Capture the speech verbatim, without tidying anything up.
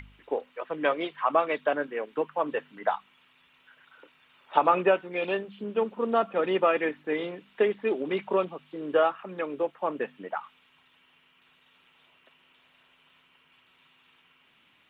있고 여섯 명이 사망했다는 내용도 포함됐습니다. 사망자 중에는 신종 코로나 변이 바이러스인 스텔스 오미크론 확진자 한 명도 포함됐습니다.